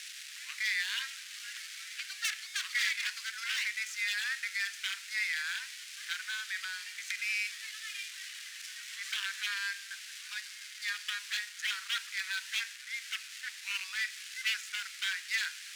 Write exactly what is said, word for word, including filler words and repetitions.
Oke ya. Ditukar, tukar. Oke, kita tukar dulu jenisnya dengan startnya ya. Karena memang di sini kita akan menyamakan jarak yang akan ditempuh oleh pesertanya.